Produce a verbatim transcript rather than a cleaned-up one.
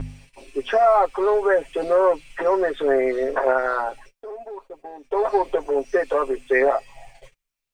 tအခြား global ကျွန်တော်ပြောမယ်ဆိုရင်အာသုံးဖို့တပုံသုံးဖို့တပုံတက်တော့ပြီစေရ